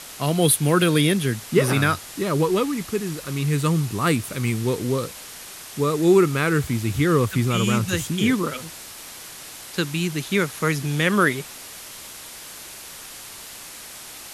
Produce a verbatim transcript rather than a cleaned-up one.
almost mortally injured. Yeah. Is he not? Yeah. What what would he put his? I mean, his own life. I mean, what what what what would it matter if he's a hero if to he's not around to see hero. it? To be the hero for his memory.